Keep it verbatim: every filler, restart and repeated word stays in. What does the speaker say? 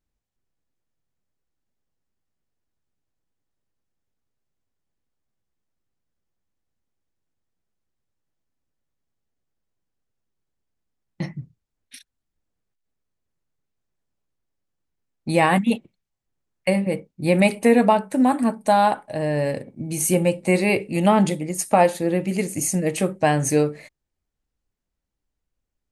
Yani evet, yemeklere baktım ben, hatta e, biz yemekleri Yunanca bile sipariş verebiliriz. İsimleri çok benziyor.